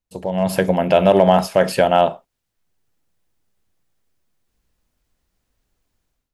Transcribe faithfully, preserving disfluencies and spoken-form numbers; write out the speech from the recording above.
supongo, no sé, como entenderlo más fraccionado.